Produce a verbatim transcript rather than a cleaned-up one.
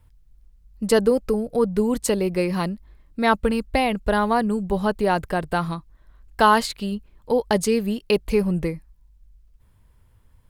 ਜਦੋਂ ਤੋਂ ਉਹ ਦੂਰ ਚੱਲੇ ਗਏ ਹਨ, ਮੈਂ ਆਪਣੇ ਭੈਣ ਭਰਾਵਾਂ ਨੂੰ ਬਹੁਤ ਯਾਦ ਕਰਦਾ ਹਾਂ। ਕਾਸ਼ ਕੀ ਉਹ ਅਜੇ ਵੀ ਇੱਥੇ ਹੁੰਦੇ।